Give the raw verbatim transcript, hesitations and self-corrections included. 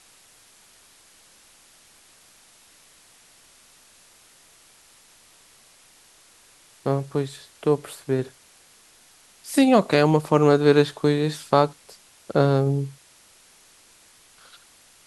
Ah, pois estou a perceber. Sim, ok, é uma forma de ver as coisas, de facto. Ahm,